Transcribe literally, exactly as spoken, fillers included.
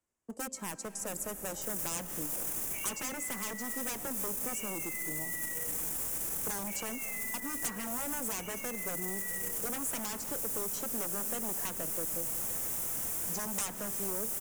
के छियासठ सड़सठ वर्षों बाद भी आचार्य सहाय जी की बातें बिल्कुल सही दिखती हैं। प्रेमचंद अपनी कहानियों में ज्यादातर गरीब एवं समाज के उपेक्षित लोगों पर लिखा करते थे, जिन बातों की ओर